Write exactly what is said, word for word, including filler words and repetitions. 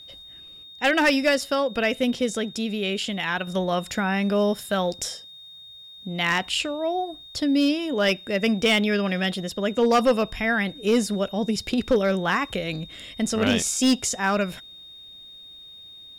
I don't know how you guys felt, but I think his like deviation out of the love triangle felt natural to me. Like, I think, Dan, you were the one who mentioned this, but like the love of a parent is what all these people are lacking. And so right. when he seeks out of